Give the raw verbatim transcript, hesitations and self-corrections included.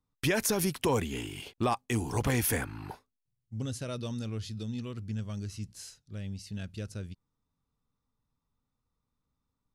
Piața Victoriei la Europa F M. Bună seara, doamnelor și domnilor, bine v-am găsit la emisiunea Piața Victoriei.